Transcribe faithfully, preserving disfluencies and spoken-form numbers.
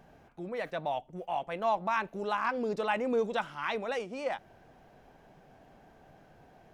กูไม่อยากจะบอกกูออกไปนอกบ้านกูล้างมือจนลายนิ้วมือกูจะหายหมดแล้วไอ้เหี้ย